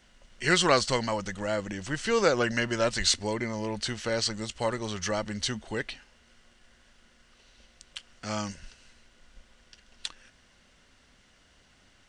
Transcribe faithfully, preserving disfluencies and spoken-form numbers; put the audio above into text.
Here's what I was talking about with the gravity. If we feel that like maybe that's exploding a little too fast, like those particles are dropping too quick, um,